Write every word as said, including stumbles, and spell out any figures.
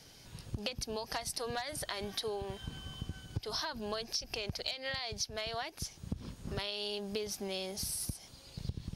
get more customers and to to have more chicken, to enlarge my what? My business.